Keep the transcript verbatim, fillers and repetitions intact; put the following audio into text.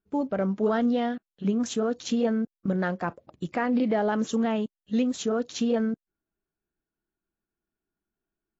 Pu perempuannya, Ling Xiao Chien, menangkap ikan di dalam sungai. Ling Xiao Chien